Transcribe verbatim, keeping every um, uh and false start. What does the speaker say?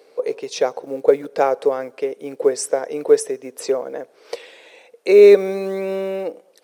e che ci ha comunque aiutato anche in questa, in questa edizione. E,